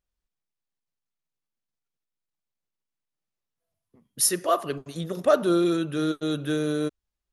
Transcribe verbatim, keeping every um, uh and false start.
C'est pas vrai. Ils n'ont pas de, de, de,